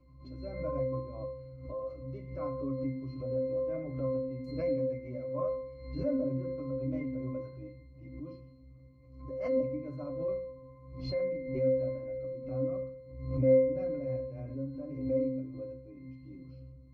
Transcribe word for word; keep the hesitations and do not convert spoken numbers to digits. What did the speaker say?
És az emberek, hogy a, a diktátor típusú vezető, a demokrata típus, rengeteg ilyen van, és az emberek vitatkoznak, hogy melyik a jó vezetői típus, de ennek igazából semmi értelme ennek a vitának, mert nem lehet eldönteni, hogy melyik a jó vezetői